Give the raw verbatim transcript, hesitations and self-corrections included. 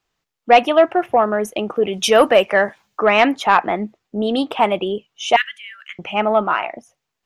Regular performers included Joe Baker, Graham Chapman, Mimi Kennedy, Shabba-Doo and Pamela Myers.